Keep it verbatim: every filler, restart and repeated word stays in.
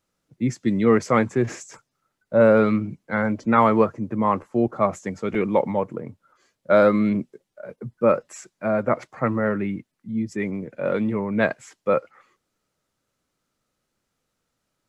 I used to be a neuroscientist, um, and now I work in demand forecasting, so I do a lot of modeling. Um, but uh, that's primarily using uh, neural nets. But